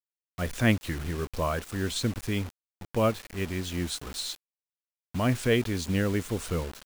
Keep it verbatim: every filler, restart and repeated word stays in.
"I thank you," he replied, "for your sympathy, but it is useless. My fate is nearly fulfilled.